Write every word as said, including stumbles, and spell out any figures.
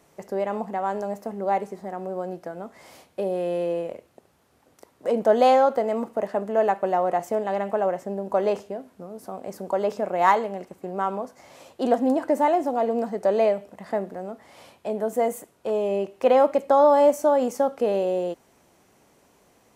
estuviéramos grabando en estos lugares y eso era muy bonito, ¿no? Eh, en Toledo tenemos, por ejemplo, la colaboración, la gran colaboración de un colegio, ¿no? Son, es un colegio real en el que filmamos y los niños que salen son alumnos de Toledo, por ejemplo, ¿no? Entonces, eh, creo que todo eso hizo que